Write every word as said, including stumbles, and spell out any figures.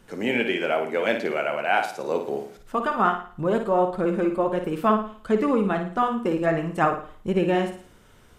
community that I would go into, and I would ask the local. 霍金話：每一個佢去過嘅地方，佢都會問當地嘅領袖：你哋嘅